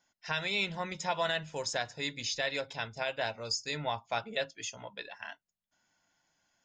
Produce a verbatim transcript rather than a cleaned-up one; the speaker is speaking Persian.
همه اینها میتوانند فرصتهای بیشتر یا کمتر در راستای موفقیت به شما بدهند.